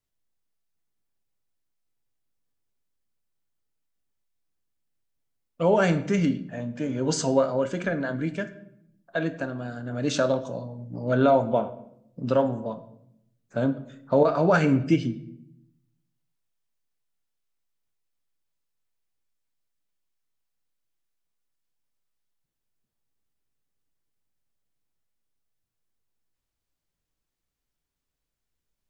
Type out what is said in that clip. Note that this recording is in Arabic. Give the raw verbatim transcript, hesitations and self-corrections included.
هو هينتهي هينتهي بص، هو هو الفكره ان امريكا قالت انا ما انا ماليش علاقه، ولعوا في بعض، اضربوا في بعض، فاهم؟ هو هو هينتهي.